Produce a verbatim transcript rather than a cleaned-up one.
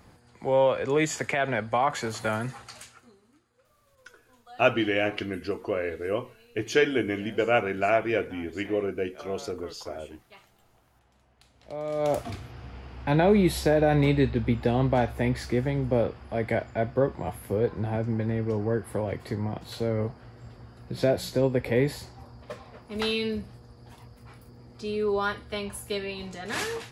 Well, at least the cabinet box is done. Abile anche nel gioco aereo, eccelle nel liberare l'area di rigore dai cross avversari. Uh, I know you said I needed to be done by Thanksgiving, but like I, I broke my foot and I haven't been able to work for like two months. So, is that still the case? I mean, do you want Thanksgiving dinner?